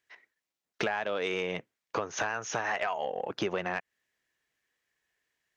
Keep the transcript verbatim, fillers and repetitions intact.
Claro, eh, con Sansa, oh, qué buena.